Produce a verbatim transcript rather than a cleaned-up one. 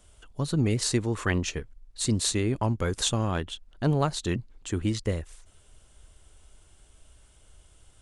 was a mere civil friendship, sincere on both sides, and lasted to his death.